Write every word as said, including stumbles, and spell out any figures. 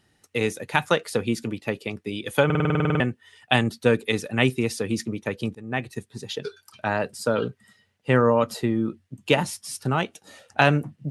is a Catholic, so he's going to be taking the affirmative position, and Doug is an atheist, so he's going to be taking the negative position. Uh, so here are our two guests tonight. Um,